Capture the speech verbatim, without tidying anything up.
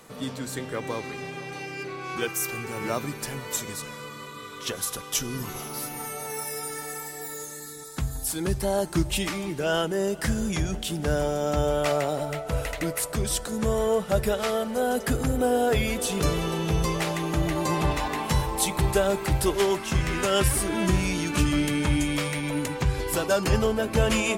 You two think you're bubbly. Let's spend a lovely time together. Just the two of us. 冷たくきらめく雪が美しくも儚く舞い散る。チクタクと気は過ぎゆき、定めの中に